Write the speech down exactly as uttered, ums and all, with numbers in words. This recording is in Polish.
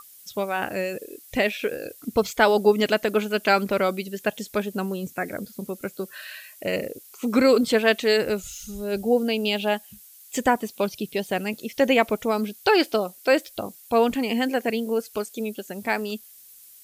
słowa y, też y, powstało głównie dlatego, że zaczęłam to robić. Wystarczy spojrzeć na mój Instagram. To są po prostu y, w gruncie rzeczy, w głównej mierze cytaty z polskich piosenek i wtedy ja poczułam, że to jest to, to jest to. Połączenie handletteringu z polskimi piosenkami